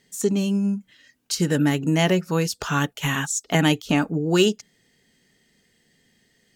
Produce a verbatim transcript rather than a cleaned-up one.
listening to the Magnetic Voice podcast, and I can't wait